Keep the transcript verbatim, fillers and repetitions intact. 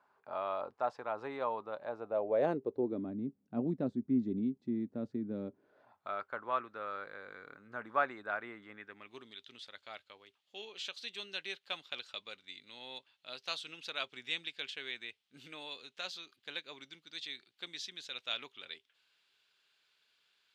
تاسو راځي او د ایز د ویان په توګه باندې هغوی تاسو پیژني چې تاسو د کډوالو د نړیوالې ادارې یعنی د ملګرو ملتونو سره کار کوئ خو شخصي ژوند د ډېر کم خلک خبر دي نو تاسو نوم سره اپریدیم لیکل شوی دی نو تاسو کله اوریدونکو ته چې کومې سیمې سره تعلق لرئ